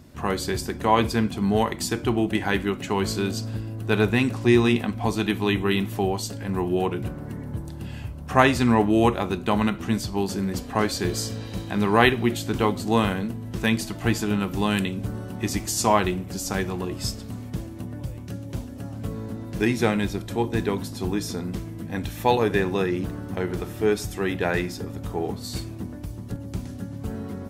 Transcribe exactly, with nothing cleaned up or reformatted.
process that guides them to more acceptable behavioural choices that are then clearly and positively reinforced and rewarded. Praise and reward are the dominant principles in this process, and the rate at which the dogs learn, thanks to precedent of learning, is exciting to say the least. These owners have taught their dogs to listen and to follow their lead over the first three days of the course.